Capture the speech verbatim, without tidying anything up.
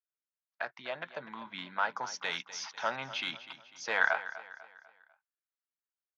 At the end of the movie, Michael states, tongue-in-cheek, "Sarah,